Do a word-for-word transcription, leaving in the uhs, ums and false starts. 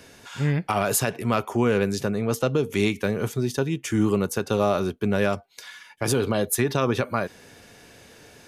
Mhm. Aber es ist halt immer cool, wenn sich dann irgendwas da bewegt, dann öffnen sich da die Türen et cetera. Also ich bin da ja, ich weiß nicht, ob ich mal erzählt habe, ich habe mal